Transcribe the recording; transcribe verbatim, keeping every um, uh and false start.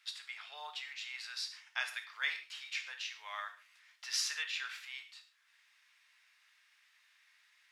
is to behold you, Jesus, as the great teacher that you are, to sit at your feet,